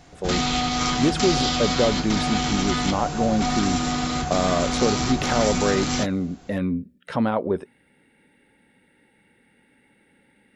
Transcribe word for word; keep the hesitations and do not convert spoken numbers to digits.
This was a Doug Ducey who was not going to uh, sort of recalibrate and and come out with